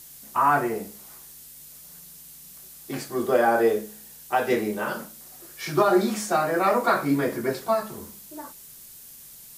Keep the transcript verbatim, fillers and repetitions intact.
are x plus doi are Adelina și doar x are Raluca, că îi mai trebuie patru. Da.